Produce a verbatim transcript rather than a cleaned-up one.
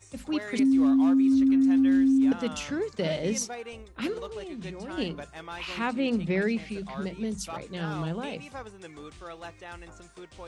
if we you are Arby's chicken tenders. Yeah. But the truth is, I'm really like enjoying time, having very few commitments right now in my life. Maybe if I was in the mood for a letdown and some food poisoning.